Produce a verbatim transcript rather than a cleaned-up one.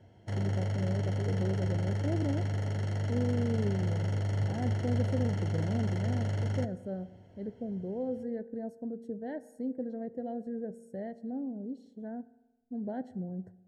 Ele vai comer, vai fazer dois, vai fazer muito grande. E a diferença fica muito grande, né? Você pensa, ele com doze, a criança quando tiver cinco, ele já vai ter lá os dezessete. Não, ixi, já não bate muito.